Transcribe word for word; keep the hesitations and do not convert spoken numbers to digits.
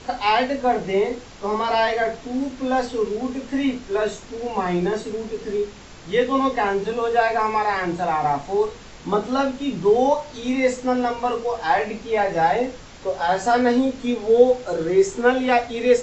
Add कर दें तो हमारा आएगा two plus root three plus two minus root three, ये दोनों कैंसिल हो जाएगा, हमारा आंसर आ रहा फोर। मतलब कि दो इरेशनल नंबर को ऐड किया जाए तो ऐसा नहीं कि वो रेशनल या इरेशनल